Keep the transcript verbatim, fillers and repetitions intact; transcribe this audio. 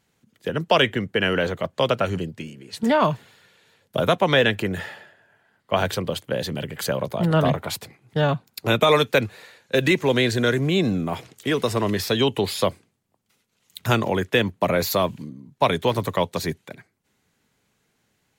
Tiedän parikymppinen yleisö katsoo tätä hyvin tiiviisti. Joo. Taitaapa meidänkin kahdeksantoista vuotias esimerkiksi seurataan aika tarkasti. Joo. Täällä on nyt diplomi-insinööri Minna Ilta-Sanomissa jutussa. Hän oli temppareissa pari tuotantokautta sitten.